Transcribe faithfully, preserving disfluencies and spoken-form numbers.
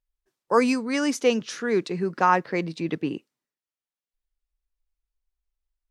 Or are you really staying true to who God created you to be?